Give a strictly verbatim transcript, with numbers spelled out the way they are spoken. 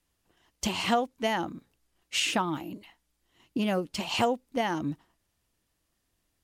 to help them shine, you know, to help them